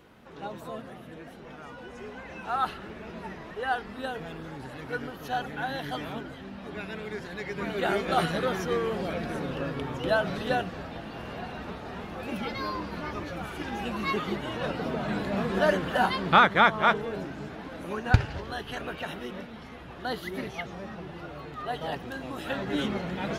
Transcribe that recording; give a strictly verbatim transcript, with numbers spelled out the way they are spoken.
اه يا يا المتسار معايا خلفنا يا الله رسول الله يا ريال هاك هاك هاك هنا الله يكرمك يا حبيبي الله يشفيك الله يجعلك من المحبين